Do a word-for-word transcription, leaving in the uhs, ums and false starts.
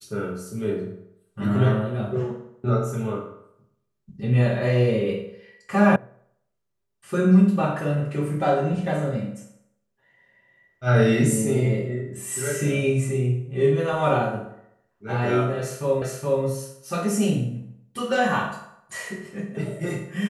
É, isso mesmo. E como é que Ah, legal. foi o final de semana? É minha- é, Foi muito bacana, porque eu fui padrinho de casamento. Aí sim, É, que legal. sim, sim. Eu e minha namorada. Aí Legal. nós fomos. Só que assim, tudo deu errado.